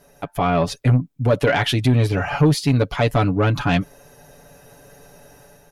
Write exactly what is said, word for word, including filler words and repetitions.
files. And what they're actually doing is they're hosting the Python runtime